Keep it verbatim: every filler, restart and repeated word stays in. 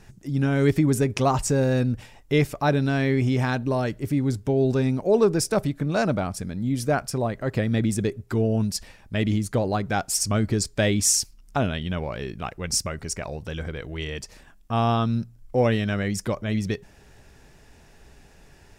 you know, if he was a glutton, if, I don't know, he had like, if he was balding, all of this stuff you can learn about him and use that to like, okay, maybe he's a bit gaunt. Maybe he's got like that smoker's face. I don't know, you know what, like when smokers get old, they look a bit weird. Um, or, you know, maybe he's got, maybe he's a bit,